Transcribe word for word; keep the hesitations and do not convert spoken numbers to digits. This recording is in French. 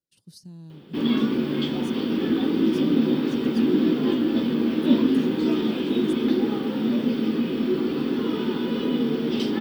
Je trouve ça...